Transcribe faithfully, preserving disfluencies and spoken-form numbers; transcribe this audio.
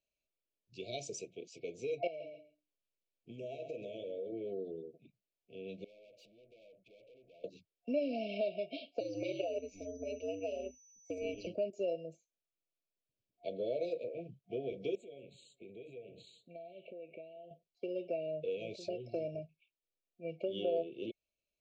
De raça, você, você quer dizer? É. Nada, não. É um, um vira-latinha da pior qualidade. São os melhores, são os mais legais. Você tem quantos anos? Agora, é, boa, doze anos. Tem doze anos. Ah, que legal. Que legal. É, muito sim. Bacana. Muito e bom. Ele